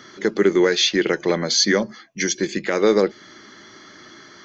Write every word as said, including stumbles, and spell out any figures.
que produeixi reclamació justificada del